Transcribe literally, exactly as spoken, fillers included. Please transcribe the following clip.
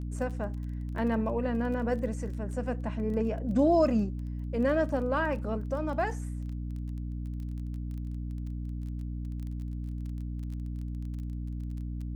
الفلسفة، انا لما اقول ان انا بدرس الفلسفة التحليلية دوري ان انا اطلعك غلطانة بس؟